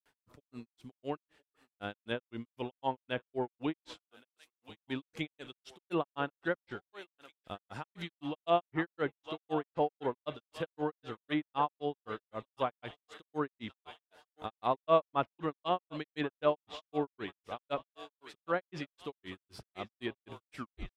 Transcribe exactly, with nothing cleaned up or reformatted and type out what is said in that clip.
important this morning. And as we move along the next four weeks, we'll be looking at the storyline of Scripture. Uh, how do you love hear a story told, or love to tell stories, or read novels, or, or like, like story people? Uh, I love my children love for me to tell stories. I love crazy stories. I see a picture